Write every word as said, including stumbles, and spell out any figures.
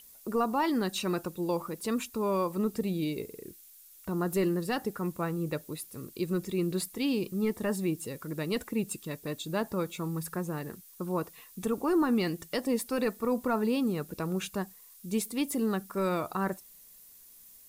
Глобально, чем это плохо? Тем, что внутри там отдельно взятой компании, допустим, и внутри индустрии нет развития, когда нет критики, опять же, да, то, о чем мы сказали. Вот. Другой момент — это история про управление, потому что действительно к арт